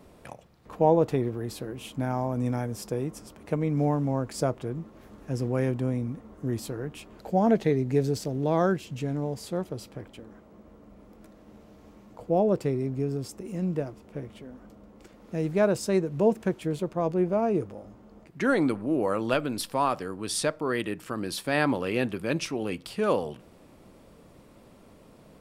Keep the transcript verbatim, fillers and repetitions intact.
Qualitative research now in the United States is becoming more and more accepted as a way of doing research. Quantitative gives us a large general surface picture. Qualitative gives us the in-depth picture. Now you've got to say that both pictures are probably valuable. During the war, Levin's father was separated from his family and eventually killed.